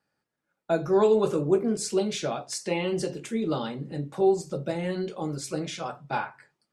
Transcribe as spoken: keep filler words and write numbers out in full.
A girl with a wooden slingshot stands at the tree line and pulls the band on the slingshot back.